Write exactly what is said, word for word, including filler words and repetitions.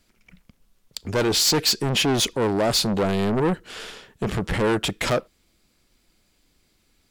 that is six inches or less in diameter and prepared to cut